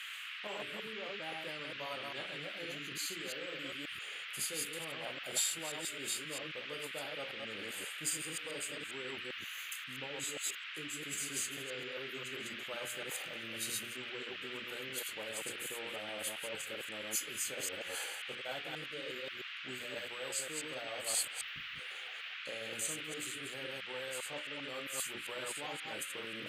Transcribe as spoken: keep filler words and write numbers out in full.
Oh, we are back down at the bottom, and, and as you can see, I already, to save time, I sliced this nut, but let's back up a minute. This is a plastic where most instances, you know, everything's going to be plastic. I mean, this is a new way of doing things, plastic filled valves, plastic nuts, et cetera. But back in the day, we had brass filled valves. And in some places we had brass coupling nuts with brass lock nuts put in